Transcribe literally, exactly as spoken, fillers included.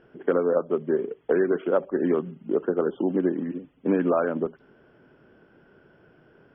kaleba hadda dee ayaga shacabka iyo dadka kale isugu mid yihiin inay laayaan dadka